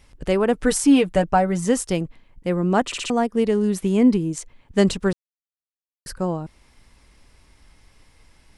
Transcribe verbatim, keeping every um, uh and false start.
but they would have perceived that by resisting, they were much more likely to lose the Indies than to preserve the score.